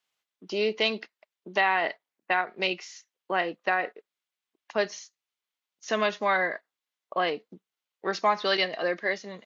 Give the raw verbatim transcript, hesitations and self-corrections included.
Do you think that that makes like that puts so much more like responsibility on the other person